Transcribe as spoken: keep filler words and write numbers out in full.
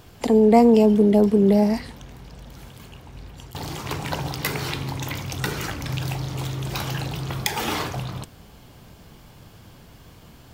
Terengdang ya bunda-bunda.